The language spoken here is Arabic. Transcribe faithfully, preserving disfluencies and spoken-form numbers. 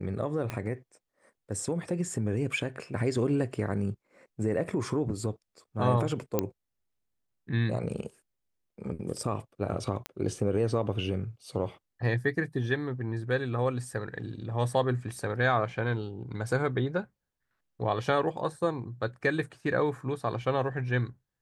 من افضل الحاجات. بس هو محتاج استمراريه بشكل، عايز اقول لك يعني زي الاكل والشرب بالظبط، ما اه. ينفعش تبطله امم. يعني. صعب، لا صعب، الاستمراريه صعبه في الجيم الصراحه. هي فكرة الجيم بالنسبة لي اللي هو الاستمر... اللي هو صعب في الاستمرارية علشان المسافة بعيدة، وعلشان اروح اصلا بتكلف كتير قوي فلوس علشان اروح الجيم.